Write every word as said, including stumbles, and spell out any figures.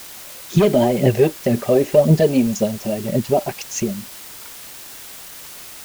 Hierbei erwirbt der Käufer Unternehmensanteile, etwa Aktien.